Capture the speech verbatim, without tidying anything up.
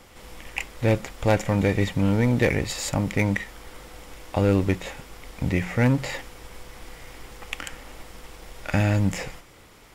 that platform that is moving, there is something a little bit different, and